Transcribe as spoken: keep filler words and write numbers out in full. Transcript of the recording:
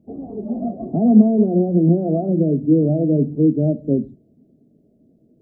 I don't mind not having hair. A lot of guys do. A lot of guys freak out, start